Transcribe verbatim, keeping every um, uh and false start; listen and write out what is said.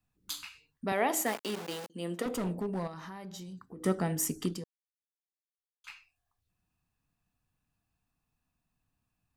Barasa Idi ni mtoto mkubwa wa Haji kutoka msikiti